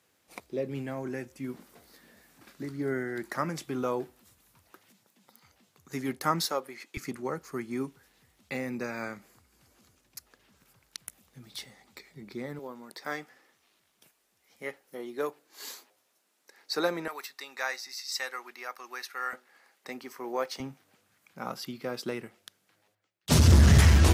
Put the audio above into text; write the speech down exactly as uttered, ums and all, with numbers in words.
let me know. Let you leave your comments below. Leave your thumbs up if, if it worked for you. And uh, let me check again one more time. Yeah, there you go. So let me know what you think, guys. This is Cedar with the Apple Whisperer. Thank you for watching. I'll see you guys later.